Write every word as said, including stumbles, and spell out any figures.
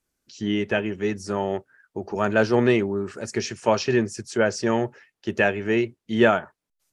qui est arrivé, disons, au courant de la journée, ou est-ce que je suis fâché d'une situation qui est arrivée hier?